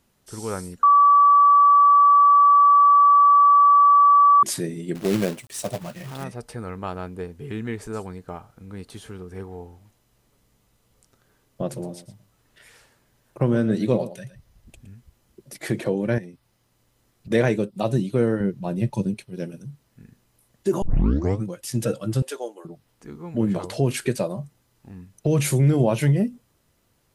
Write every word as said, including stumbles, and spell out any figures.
들고 다니니까. 그치, 이게 모이면 좀 비싸단 말이야. 하나 이게. 자체는 얼마 안 하는데 매일매일 쓰다 보니까 은근히 지출도 되고. 맞아 맞아. 그러면은 이건 어때? 음? 그 겨울에 내가 이거 나도 이걸 많이 했거든. 겨울 되면은 음. 뜨거운 물 하는 거야. 진짜 완전 뜨거운 물로. 뜨거운 몸이 막 더워 죽겠잖아. 음. 더워 죽는 와중에